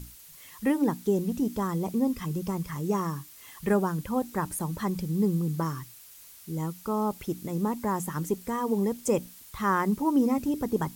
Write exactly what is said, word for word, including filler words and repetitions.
เรื่องหลักเกณฑ์วิธีการและเงื่อนไขในการขายยาระวังโทษปรับ สองพัน ถึง หนึ่งหมื่น บาทแล้วก็ผิดในมาตราสามสิบเก้าวงเล็บเจ็ดฐานผู้มีหน้าที่ปฏิบัติ